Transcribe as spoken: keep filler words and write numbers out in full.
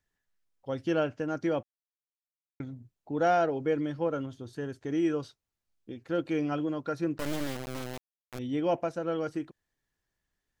cualquier alternativa para curar o ver mejor a nuestros seres queridos. Eh, creo que en alguna ocasión también eh, llegó a pasar algo así